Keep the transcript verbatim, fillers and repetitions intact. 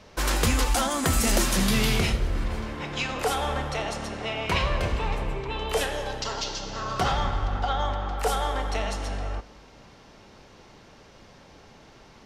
You own the destiny. You own the destiny.